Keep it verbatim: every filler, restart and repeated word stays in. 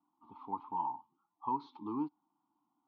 The fourth wall. Host Louis